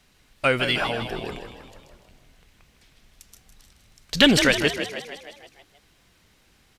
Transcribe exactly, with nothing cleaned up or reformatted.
over the whole board. To demonstrate this,